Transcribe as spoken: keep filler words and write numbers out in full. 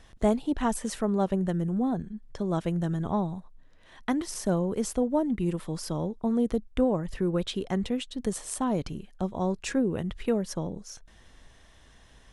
Then he passes from loving them in one to loving them in all. And so is the one beautiful soul only the door through which he enters to the society of all true and pure souls.